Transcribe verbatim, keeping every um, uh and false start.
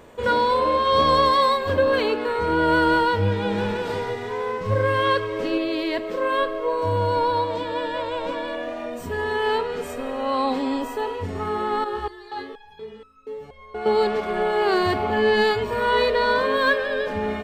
น้องด้วยกันรักเกียรติรักวงเสริมส่งสัมพันธ์